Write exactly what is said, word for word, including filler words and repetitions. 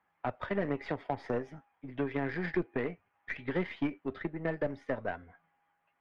Après l'annexion française, il devient juge de paix, puis greffier au tribunal d'Amsterdam.